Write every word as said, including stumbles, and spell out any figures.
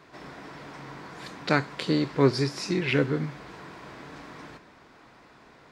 w takiej pozycji, żebym